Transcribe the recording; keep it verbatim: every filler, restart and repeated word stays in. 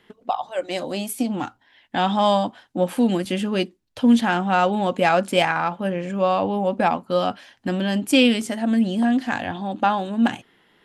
宝或者没有微信嘛。然后我父母就是会通常的话问我表姐啊，或者是说问我表哥能不能借用一下他们的银行卡，然后帮我们买。